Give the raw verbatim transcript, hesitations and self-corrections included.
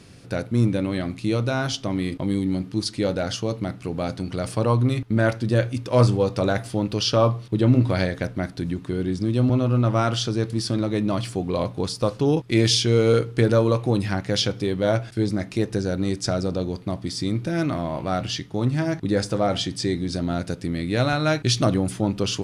Tehát minden olyan kiadást, ami, ami úgymond plusz kiadás volt, megpróbáltunk lefaragni, mert ugye itt az volt a legfontosabb, hogy a munkahelyeket meg tudjuk őrizni. Ugye Monoron a város azért viszonylag egy nagy foglalkoztató, és ö, például a konyhák esetében főznek kétezer-négyszáz adagot napi szinten a városi konyhák, ugye ezt a városi cég üzemelteti még jelenleg, és nagyon fontos